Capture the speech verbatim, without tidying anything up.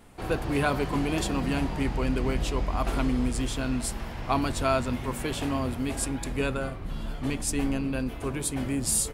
That we have a combination of young people in the workshop, upcoming musicians, amateurs and professionals mixing together, mixing and then producing these